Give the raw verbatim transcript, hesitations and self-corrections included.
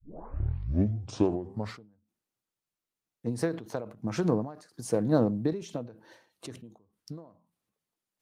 Завод машины. Я не советую царапать машину, ломать их специально. Не надо, беречь надо технику. Но